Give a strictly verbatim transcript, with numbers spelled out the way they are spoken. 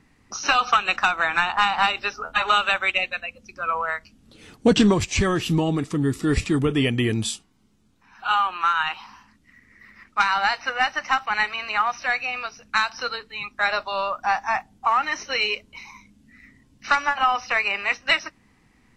so fun to cover, and I, I, I just I love every day that I get to go to work. What's your most cherished moment from your first year with the Indians? Oh my, wow, that's a, that's a tough one. I mean, the All-Star game was absolutely incredible. I, I, honestly, from that All-Star game, there's there's a